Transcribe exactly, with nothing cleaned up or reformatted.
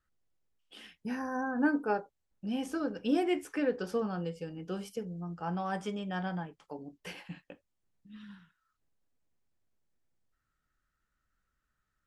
いやー、なんかね、そう、家で作るとそうなんですよね。どうしてもなんかあの味にならないとか思って。